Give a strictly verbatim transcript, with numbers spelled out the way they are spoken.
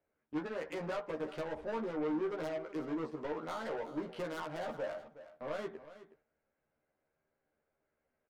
You're going to end up like a California where you're going to have illegals to vote in Iowa. We cannot have that. All right?